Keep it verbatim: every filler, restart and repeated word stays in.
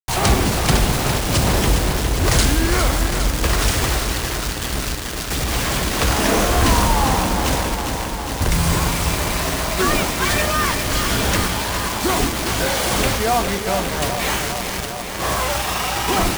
Where'd the army come from?